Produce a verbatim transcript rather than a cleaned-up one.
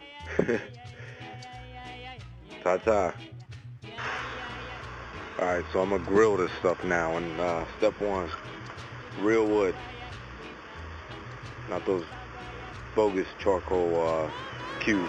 Ta-ta. Alright, so I'm going to grill this stuff now. And uh, step one, real wood. Not those bogus charcoal uh, cubes.